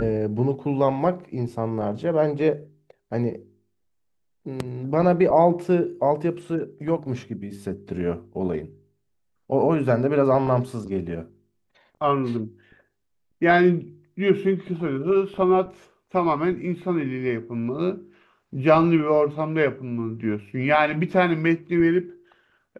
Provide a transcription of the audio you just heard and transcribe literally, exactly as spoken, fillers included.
e, bunu kullanmak insanlarca bence hani hmm, bana bir altı altyapısı yokmuş gibi hissettiriyor olayın. O, o yüzden de biraz anlamsız geliyor. Anladım. Yani diyorsun ki kısacası sanat tamamen insan eliyle yapılmalı. Canlı bir ortamda yapılmalı diyorsun. Yani bir tane metni verip